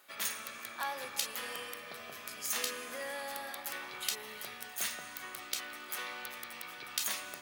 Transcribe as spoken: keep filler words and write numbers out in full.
I look to you to see the truth.